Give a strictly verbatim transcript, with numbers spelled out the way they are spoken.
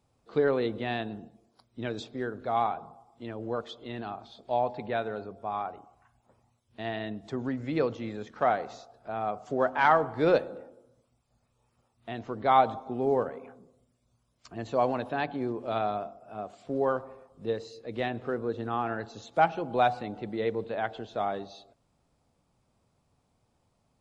Clearly, again, you know, the Spirit of God, you know, works in us all together as a body. And to reveal Jesus Christ uh, for our good and for God's glory. And so I want to thank you uh, uh, for this, again, privilege and honor. It's a special blessing to be able to exercise